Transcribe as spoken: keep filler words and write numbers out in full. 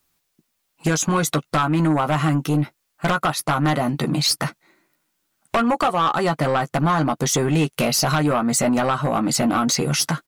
Jos muistuttaa minua vähänkin, rakastaa mädäntymistä. On mukavaa ajatella, että maailma pysyy liikkeessä hajoamisen ja lahoamisen ansiosta.